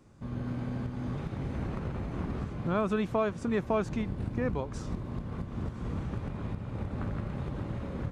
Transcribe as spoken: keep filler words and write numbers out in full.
No, it's only five. It's only a five-speed gearbox.